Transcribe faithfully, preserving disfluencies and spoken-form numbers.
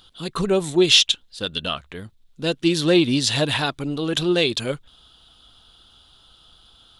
"I could have wished," said the doctor, "that these ladies had happened a little later."